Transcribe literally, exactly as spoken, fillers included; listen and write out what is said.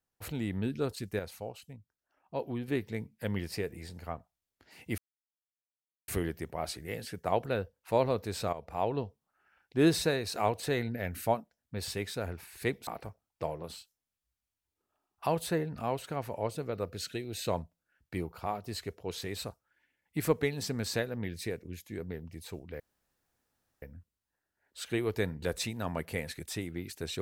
offentlige midler til deres forskning og udvikling af militært isenkram. Ifølge det brasilianske dagblad Folha de São Paulo ledsages aftalen af en fond med seksoghalvfems milliarder dollars. Aftalen afskaffer også, hvad der beskrives som bureaukratiske processer i forbindelse med salg af militært udstyr mellem de to lande, skriver den latinamerikanske tv-station